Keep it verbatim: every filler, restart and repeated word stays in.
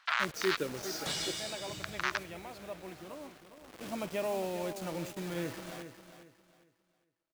Έτσι ήταν. Ένα καλό παιχνίδι ήταν για μας μετά από πολύ καιρό. Είχαμε καιρό έτσι να αγωνιστούμε